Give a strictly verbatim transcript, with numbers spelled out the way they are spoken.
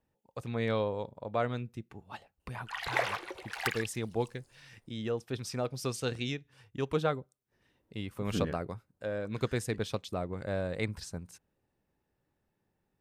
ou também ao, ao barman, tipo, olha, põe água, e tapei assim a boca, e ele fez-me sinal, começou-se a rir, e ele pôs água. E foi um shot de água. Uh, nunca pensei em ver shots de água. Uh, é interessante.